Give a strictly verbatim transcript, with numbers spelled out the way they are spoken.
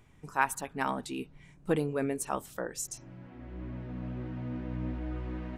class technology, putting women's health first.